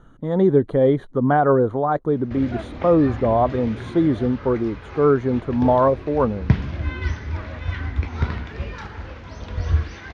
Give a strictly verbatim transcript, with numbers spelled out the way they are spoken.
In either case, the matter is likely to be disposed of in season for the excursion tomorrow forenoon.